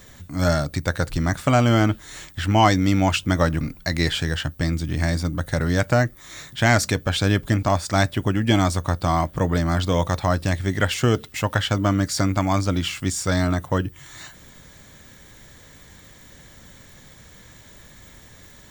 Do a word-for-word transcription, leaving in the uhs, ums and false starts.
titeket ki megfelelően, és majd mi most megadjuk egészségesebb pénzügyi helyzetbe kerüljetek, és ehhez képest egyébként azt látjuk, hogy ugyanazokat a problémás dolgokat hajtják végre, sőt, sok esetben még szerintem azzal is visszaélnek, hogy